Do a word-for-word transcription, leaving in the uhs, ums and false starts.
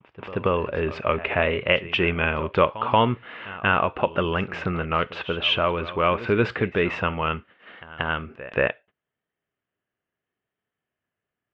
comfortable is okay at gmail dot com. Uh, I'll pop the links in the notes for the show as well. So this could be someone um, that